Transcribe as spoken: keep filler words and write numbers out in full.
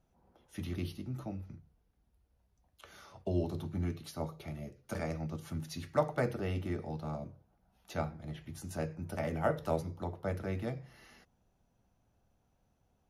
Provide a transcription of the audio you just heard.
für die richtigen Kunden. Oder du benötigst auch keine dreihundertfünfzig Blogbeiträge oder, tja, meine Spitzenzeiten dreieinhalbtausend Blogbeiträge.